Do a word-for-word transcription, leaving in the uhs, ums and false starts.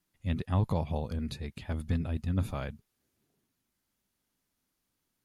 and alcohol intake have been identified.